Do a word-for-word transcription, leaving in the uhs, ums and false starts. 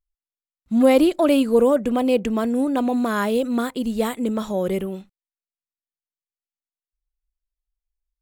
Mweri ũrĩ igũrũ, nduma nĩ ndumanu, namo maaĩ ma iria nĩ mahoreru.